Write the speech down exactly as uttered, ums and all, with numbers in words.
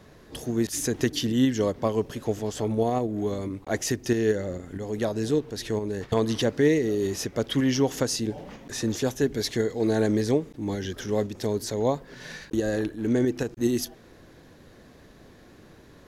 Trouver cet équilibre, j'aurais pas repris confiance en moi ou euh, accepter euh, le regard des autres parce qu'on est handicapé et c'est pas tous les jours facile. C'est une fierté parce qu'on est à la maison, moi j'ai toujours habité en Haute-Savoie, il y a le même état d'esprit.